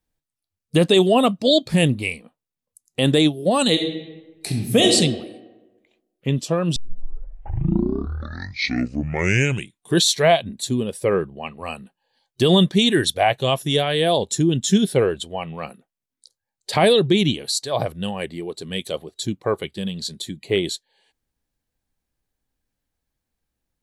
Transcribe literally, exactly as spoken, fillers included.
that they won a bullpen game, and they won it convincingly in terms of over Miami. Chris Stratton, two and a third, one run. Dylan Peters back off the I L, two and two thirds, one run. Tyler Beede, I still have no idea what to make of with two perfect innings and two Ks.